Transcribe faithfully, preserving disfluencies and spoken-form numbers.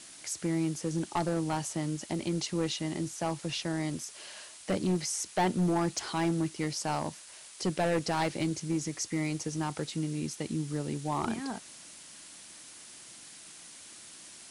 experiences and other lessons and intuition and self-assurance, that you've spent more time with yourself to better dive into these experiences and opportunities that you really want. Yeah.